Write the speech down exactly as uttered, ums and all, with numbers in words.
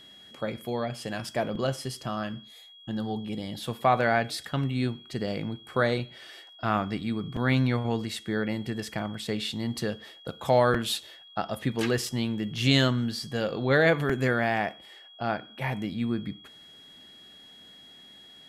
Pray for us and ask God to bless this time, and then we'll get in. So, Father, I just come to you today, and we pray uh, that you would bring your Holy Spirit into this conversation, into the cars uh, of people listening, the gyms, the wherever they're at. Uh, God, that you would be